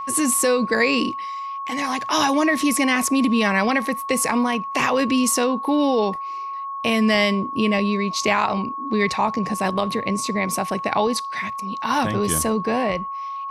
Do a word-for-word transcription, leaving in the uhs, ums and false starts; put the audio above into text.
this is so great. And they're like, oh, I wonder if he's going to ask me to be on. I wonder if it's this. I'm like, that would be so cool. And then, you know, you reached out and we were talking because I loved your Instagram stuff. Like that always cracked me up. Thank it was you. so good.